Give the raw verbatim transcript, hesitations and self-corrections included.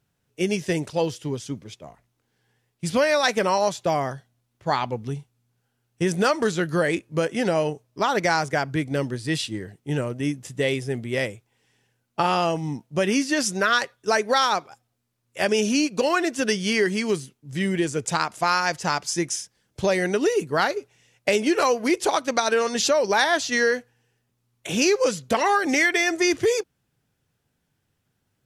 anything close to a superstar. He's playing like an all-star, probably. His numbers are great, but, you know, a lot of guys got big numbers this year, you know, the, today's N B A. Um, but he's just not like Rob. I mean, he going into the year, he was viewed as a top five, top six player in the league, right? And, you know, we talked about it on the show. Last year, he was darn near the M V P.